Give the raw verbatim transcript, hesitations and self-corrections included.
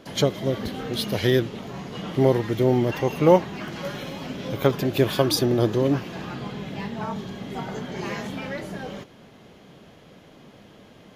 شوكولات مستحيل تمر بدون ما تاكله. اكلت يمكن خمسة من هدول.